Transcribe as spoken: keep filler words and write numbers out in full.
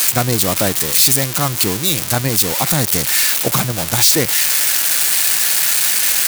ダメージを与えて、自然環境にダメージを与えて、お金も出して、